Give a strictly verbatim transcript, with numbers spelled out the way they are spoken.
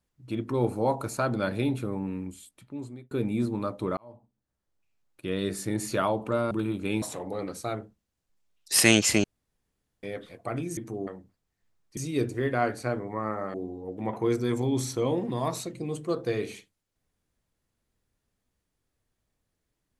Que ele provoca, sabe, na gente, uns, tipo uns mecanismos natural que é essencial para sobrevivência humana, sabe? Sim, sim. É paralisia, tipo, paralisia de verdade, sabe? Uma, alguma coisa da evolução nossa que nos protege.